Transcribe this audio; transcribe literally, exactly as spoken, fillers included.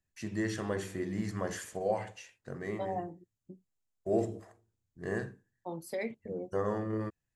te deixa mais feliz, mais forte também, né? É, Corpo, né? com certeza.